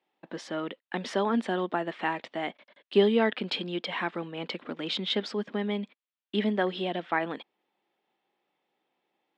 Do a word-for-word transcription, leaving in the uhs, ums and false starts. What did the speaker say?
episode, I'm so unsettled by the fact that Gilliard continued to have romantic relationships with women, even though he had a violent